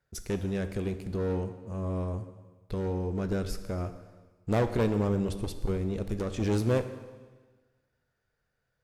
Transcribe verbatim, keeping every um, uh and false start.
keď idú nejaké linky do, do Maďarska, na Ukrajinu máme množstvo spojení a tak ďalej. Čiže sme